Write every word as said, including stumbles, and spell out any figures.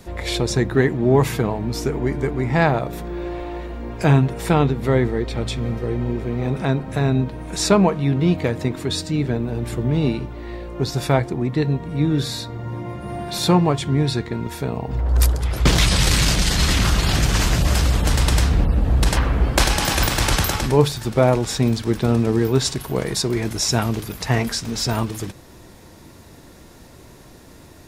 shall I say, great war films that we that we have, and found it very, very touching and very moving, and and and somewhat unique, I think, for Steven and for me, was the fact that we didn't use so much music in the film. Most of the battle scenes were done in a realistic way, so we had the sound of the tanks and the sound of the